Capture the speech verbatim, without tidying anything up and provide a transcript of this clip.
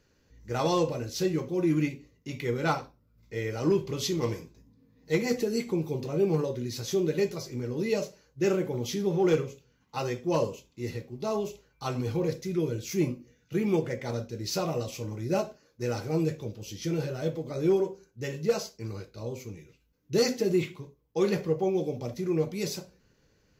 grabado para el sello Colibrí y que verá eh, la luz próximamente. En este disco encontraremos la utilización de letras y melodías de reconocidos boleros, adecuados y ejecutados al mejor estilo del swing, ritmo que caracterizara la sonoridad de las grandes composiciones de la época de oro del jazz en los Estados Unidos. De este disco, hoy les propongo compartir una pieza